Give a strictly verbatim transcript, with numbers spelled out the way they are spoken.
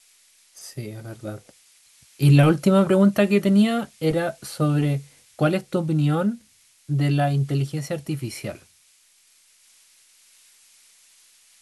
Sí, es verdad. Y la última pregunta que tenía era sobre ¿cuál es tu opinión de la inteligencia artificial?